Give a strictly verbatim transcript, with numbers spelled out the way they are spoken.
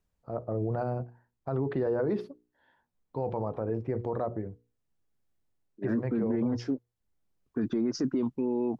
A- alguna, algo que ya haya visto, como para matar el tiempo rápido. Y si Ay, me pues de equivoco, hecho, pues yo en ese tiempo